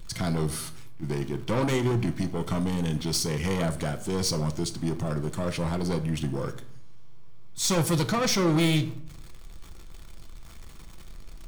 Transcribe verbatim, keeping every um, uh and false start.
It's kind of, do they get donated? Do people come in and just say, hey, I've got this, I want this to be a part of the car show? How does that usually work? So for the car show, we